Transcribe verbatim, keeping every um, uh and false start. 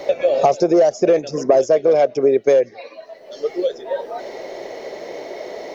After the accident, his bicycle had to be repaired.